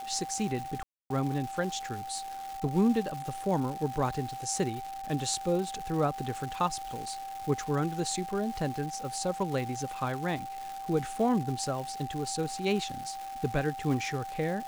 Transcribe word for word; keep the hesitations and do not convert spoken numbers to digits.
succeeded between Roman and French troops, the wounded of the former were brought into the city and disposed throughout the different hospitals, which were under the superintendence of several ladies of high rank, who had formed themselves into associations, the better to ensure care